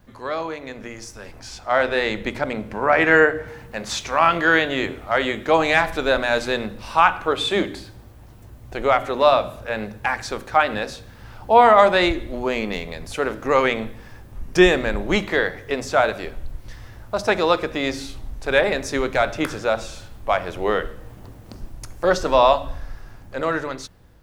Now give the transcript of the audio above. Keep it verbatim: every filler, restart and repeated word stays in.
growing in these things? Are they becoming brighter and stronger in you? Are you going after them as in hot pursuit to go after love and acts of kindness? Or are they waning and sort of growing dim and weaker inside of you? Let's take a look at these today and see what God teaches us by his word. First of all, in order to